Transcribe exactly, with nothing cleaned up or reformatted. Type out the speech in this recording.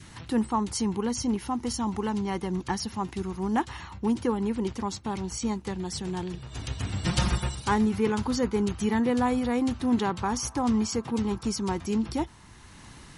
toy ny famotsim-bola sy ny fampiasam-bola miady amin'ny asa fampiroroana hoy ny teo anivon'ny Transparency International. Any ivelany kosa dia nidiran'ny lehilahy iray nitondra basy tao amin'ny sekoly ny ankizy madinika